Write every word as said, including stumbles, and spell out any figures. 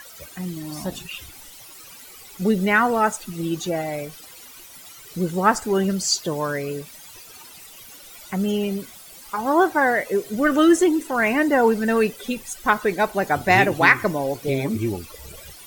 I know. Such a shame. We've now lost V J. We've lost William Story. I mean, all of our... We're losing Ferrando, even though he keeps popping up like a bad he, whack-a-mole game. He won't go away.